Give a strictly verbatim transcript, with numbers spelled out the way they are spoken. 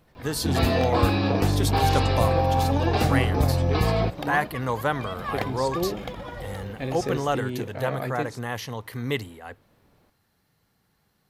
This is more just, just a bump, just a little rant. Back in November, I wrote an open letter to the Democratic National Committee. I